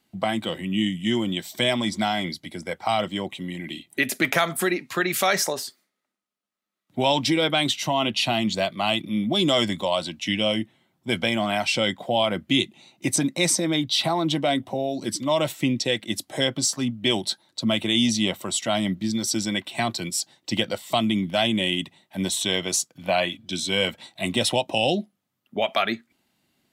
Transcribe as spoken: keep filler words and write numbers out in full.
banker who knew you and your family's names because they're part of your community. It's become pretty pretty faceless. Well, Judo Bank's trying to change that, mate, and we know the guys at Judo. They've been on our show quite a bit. It's an S M E challenger bank, Paul. It's not a fintech. It's purposely built to make it easier for Australian businesses and accountants to get the funding they need and the service they deserve. And guess what, Paul? What, buddy?